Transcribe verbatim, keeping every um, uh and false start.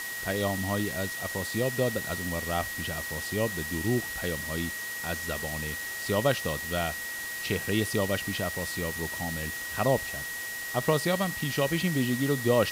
پیام‌هایی از افراسیاب داد، بعد از اون ور رفت پیش افراسیاب به دروغ پیام‌هایی از زبان سیاوش داد و چهره سیاوش پیش افراسیاب رو کامل خراب کرد. افراسیاب هم پیشاپیش این ویژگی رو داشت